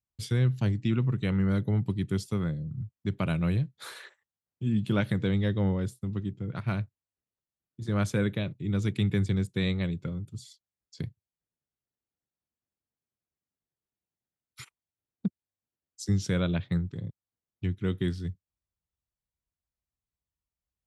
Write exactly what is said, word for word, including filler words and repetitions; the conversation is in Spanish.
parece factible porque a mí me da como un poquito esto de, de paranoia y que la gente venga como este un poquito, de, ajá, y se me acercan y no sé qué intenciones tengan y todo. Entonces, sí, sincera la gente. Yo creo que sí.